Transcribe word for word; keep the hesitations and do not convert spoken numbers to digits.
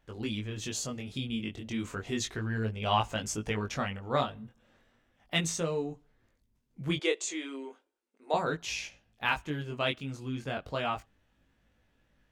believe. It was just something he needed to do for his career in the offense that they were trying to run. And so we get to March after the Vikings lose that playoff.